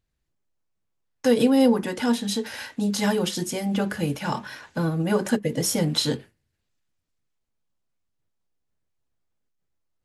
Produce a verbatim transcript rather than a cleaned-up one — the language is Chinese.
对，因为我觉得跳绳是你只要有时间就可以跳，嗯、没有特别的限制。